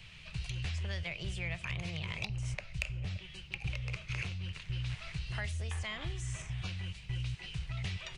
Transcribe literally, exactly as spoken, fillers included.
so that they're easier to find in the end. Parsley stems.